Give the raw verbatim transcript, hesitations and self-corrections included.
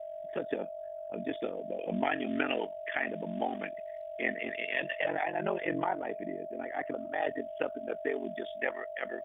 such a, a just a, a monumental kind of a moment. And, and, and, and I know in my life it is. And I, I can imagine something that they would just never, ever